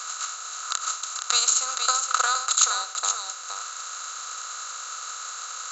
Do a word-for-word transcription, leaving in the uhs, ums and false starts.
песенка про чата.